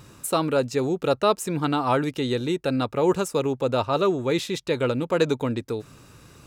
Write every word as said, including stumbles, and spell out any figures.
ಸಾಮ್ರಾಜ್ಯವು ಪ್ರತಾಪ್ ಸಿಂಹನ ಆಳ್ವಿಕೆಯಲ್ಲಿ ತನ್ನ ಪ್ರೌಢ ಸ್ವರೂಪದ ಹಲವು ವೈಶಿಷ್ಟ್ಯಗಳನ್ನು ಪಡೆದುಕೊಂಡಿತು.